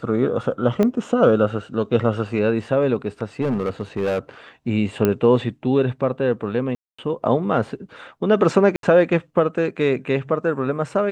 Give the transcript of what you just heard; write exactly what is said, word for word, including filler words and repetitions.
destruir, o sea, la gente sabe la soc- lo que es la sociedad y sabe lo que está haciendo la sociedad. Y sobre todo si tú eres parte del problema, incluso aún más. Una persona que sabe que es parte, que, que es parte del problema sabe